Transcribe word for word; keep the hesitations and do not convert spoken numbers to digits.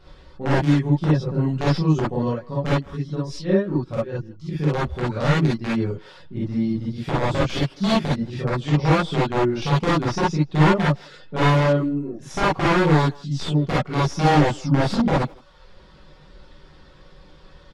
On avait évoqué un certain nombre de choses pendant la campagne présidentielle, au travers des différents programmes et des, euh, et des, des différents objectifs et des différentes urgences de chacun de ces secteurs. Euh, cinq points qui sont à placer sous le signe.